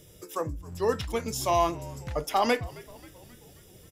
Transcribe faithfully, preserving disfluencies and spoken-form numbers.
from George Clinton's song Atomic